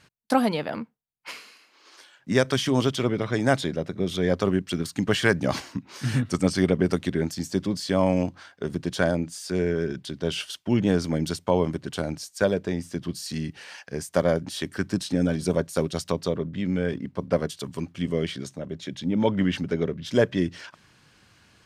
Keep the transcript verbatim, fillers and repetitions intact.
Trochę nie wiem. Ja to siłą rzeczy robię trochę inaczej, dlatego że ja to robię przede wszystkim pośrednio. To znaczy robię to kierując instytucją, wytyczając, czy też wspólnie z moim zespołem wytyczając cele tej instytucji, starając się krytycznie analizować cały czas to, co robimy i poddawać to w wątpliwość i zastanawiać się, czy nie moglibyśmy tego robić lepiej.